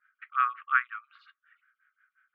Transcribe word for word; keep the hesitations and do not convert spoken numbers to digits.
of items.